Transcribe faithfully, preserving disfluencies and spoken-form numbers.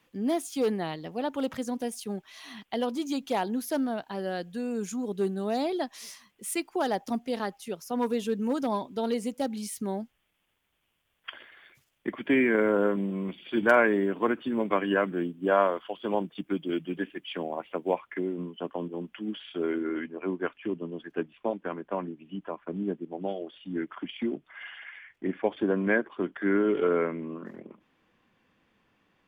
national. Voilà pour les présentations. Alors Didier Carl, nous sommes à deux jours de Noël. C'est quoi la température, sans mauvais jeu de mots, dans, dans les établissements? Écoutez, euh, cela est relativement variable. Il y a forcément un petit peu de, de déception, à savoir que nous attendions tous euh, une réouverture de nos établissements permettant les visites en famille à des moments aussi euh, cruciaux. Et force est d'admettre que euh,